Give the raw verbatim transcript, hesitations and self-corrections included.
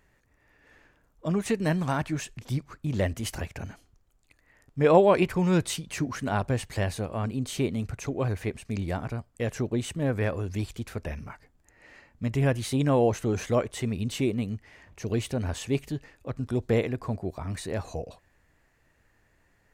Og nu til den anden radios liv i landdistrikterne. Med over et hundrede og ti tusind arbejdspladser og en indtjening på tooghalvfems milliarder er turismeerhvervet vigtigt for Danmark. Men det har de senere år stået sløjt til med indtjeningen, turisterne har svigtet, og den globale konkurrence er hård.